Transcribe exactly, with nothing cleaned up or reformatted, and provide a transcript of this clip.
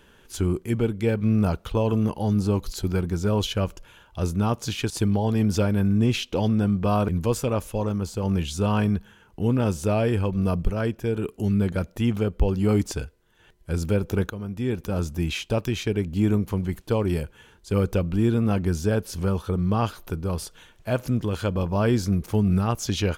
zu übergeben, einen klaren Ansatz zu der Gesellschaft, als nazische Simonim seien nicht annehmbar, in welcher Form es soll nicht sein, und als sei haben eine breite und negative Poljöze. Es wird rekommendiert, dass die städtische Regierung von Victoria so etablieren ein Gesetz, welche macht das öffentliche Beweisen von nazischer